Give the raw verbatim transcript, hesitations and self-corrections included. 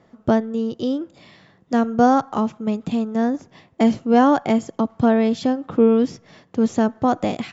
accompanying number of maintenance as well as operation crews to support that